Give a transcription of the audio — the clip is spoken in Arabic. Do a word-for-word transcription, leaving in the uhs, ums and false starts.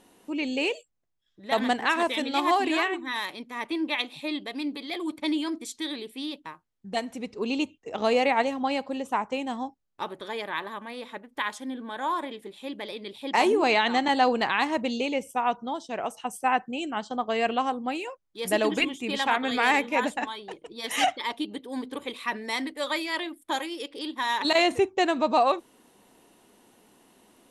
طول الليل؟ لا، طب ما ما انت مش نقعها في هتعمليها في النهار يعني. يومها، انت هتنقعي الحلبة من بالليل وتاني يوم تشتغلي فيها. ده انت بتقولي لي غيري عليها ميه كل ساعتين اهو. اه، بتغير عليها مية يا حبيبتي عشان المرار اللي في الحلبة، لان الحلبة ايوه يعني مرة. انا لو نقعها بالليل الساعه اتناشر اصحى الساعه اتنين عشان اغير لها الميه؟ يا ده ستي لو مش بنتي مشكلة، مش ما هعمل معاها تغيري كده. لهاش مية يا ست، اكيد بتقومي تروحي الحمام تغيري في طريقك إلها. لا يا ست انا ما بقوم